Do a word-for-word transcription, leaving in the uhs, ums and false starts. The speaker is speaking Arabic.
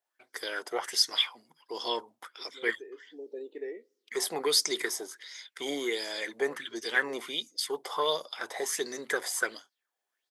انك تروح تسمعهم رهاب حرفيا. اسمه تاني كده ايه؟ اسمه جوستلي كيسز. في البنت اللي بتغني فيه صوتها هتحس ان انت في السماء.